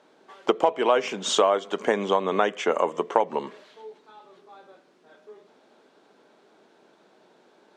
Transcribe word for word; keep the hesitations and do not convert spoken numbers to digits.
The population size depends on the nature of the problem.